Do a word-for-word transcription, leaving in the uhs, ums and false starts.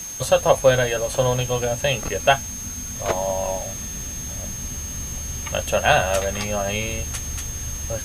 set afuera y eso es lo único que hace es inquietar. No, no ha hecho nada, ha venido ahí